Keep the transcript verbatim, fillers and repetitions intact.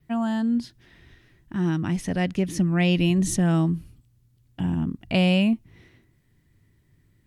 Ireland. Um, I said I'd give some ratings. So, um, A,